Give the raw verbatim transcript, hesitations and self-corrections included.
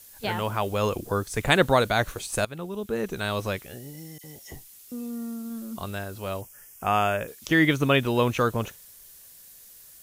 Yeah. I don't know how well it works. They kind of brought it back for seven a little bit, and I was like, eh, mm. on that as well. Uh, Kiri gives the money to the loan shark. Loan shark